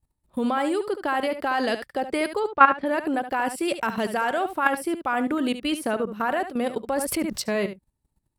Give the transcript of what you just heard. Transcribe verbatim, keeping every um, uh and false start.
हुमायूँक कार्यकालक कतेको पाथरक नक्काशी आ हजारों फारसी पाण्डुलिपि सब भारतमे उपस्थित छै।